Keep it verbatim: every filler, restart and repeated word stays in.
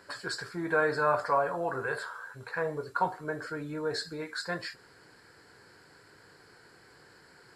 Just a few days after I ordered it and came with a complimentary U S B extension.